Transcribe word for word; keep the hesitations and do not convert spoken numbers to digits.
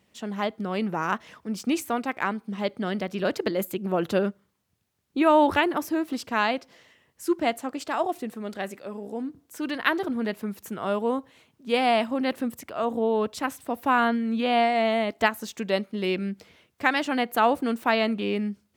schon halb neun war und ich nicht Sonntagabend um halb neun da die Leute belästigen wollte. Jo, rein aus Höflichkeit. Super, jetzt hocke ich da auch auf den fünfunddreißig Euro rum. Zu den anderen hundertfünfzehn Euro. Yeah, hundertfünfzig Euro, just for fun. Yeah, das ist Studentenleben. Kann man schon nicht saufen und feiern gehen.